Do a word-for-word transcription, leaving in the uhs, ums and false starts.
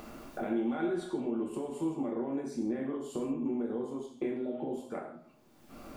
Animales como los osos marrones y negros son numerosos en la costa.